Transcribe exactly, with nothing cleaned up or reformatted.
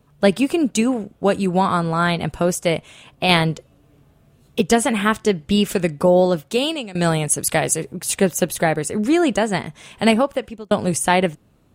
Like, you can do what you want online and post it, and it doesn't have to be for the goal of gaining a million subscribers. Subscribers. It really doesn't. And I hope that people don't lose sight of